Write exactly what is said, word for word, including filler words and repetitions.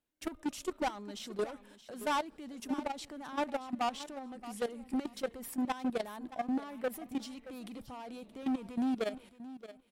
çok güçlükle anlaşılıyor. Özellikle de Cumhurbaşkanı Erdoğan başta olmak üzere hükümet cephesinden gelen onlar gazetecilikle ilgili faaliyetleri nedeniyle